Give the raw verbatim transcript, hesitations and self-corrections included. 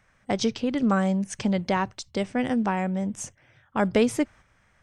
Educated minds can adapt different environments are basic